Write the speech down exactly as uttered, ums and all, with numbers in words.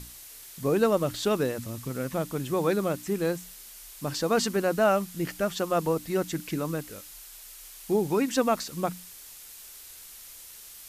ואוי לו המחשבה, איפה הקודש ברוך הוא, ואוי לו מאצילס, מחשבה של בן אדם נכתב שם באותיות של קילומטר. הוא רואים שם